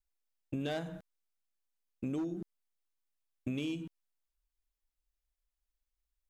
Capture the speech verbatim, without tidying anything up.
न, नु, नी,